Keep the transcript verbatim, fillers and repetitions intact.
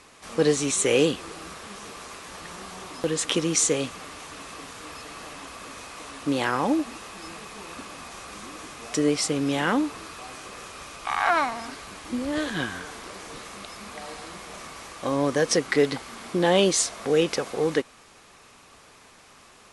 What does he say? What does Kitty say? Meow? Do they say meow? Yeah. Oh, that's a good, nice way to hold it.